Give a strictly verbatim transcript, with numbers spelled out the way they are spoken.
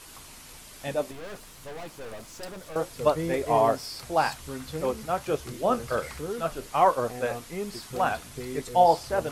And of the Earth, the light, there are seven Earths, so but they are flat. Sprinting. So it's not just one Earth, true. It's not just our Earth and that is flat, it's all seven